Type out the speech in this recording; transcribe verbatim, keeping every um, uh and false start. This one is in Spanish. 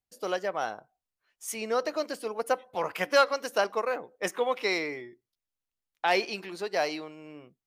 contestó la llamada, si no te contestó el WhatsApp, ¿por qué te va a contestar el correo? Es como que hay, incluso ya hay un,